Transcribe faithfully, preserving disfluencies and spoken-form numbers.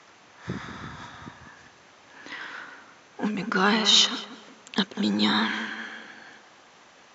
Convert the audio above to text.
Убегаешь от меня.